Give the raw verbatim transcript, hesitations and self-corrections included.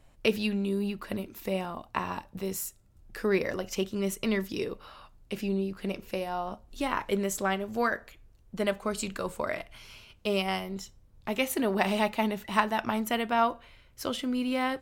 if you knew you couldn't fail at this career, like taking this interview, if you knew you couldn't fail, yeah, in this line of work, then of course you'd go for it. And I guess in a way I kind of had that mindset about social media.